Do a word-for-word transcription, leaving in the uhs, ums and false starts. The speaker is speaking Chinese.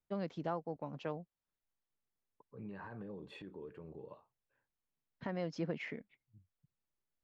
中有提到过广州，你还没有去过中国？还没有机会去。